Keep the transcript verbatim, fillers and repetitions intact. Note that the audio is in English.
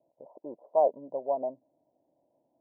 The speech frightened the woman.